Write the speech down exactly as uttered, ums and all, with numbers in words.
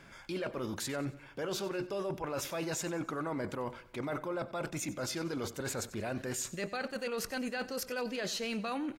y la producción, pero sobre todo por las fallas en el cronómetro que marcó la participación de los tres aspirantes. De parte de los candidatos, Claudia Sheinbaum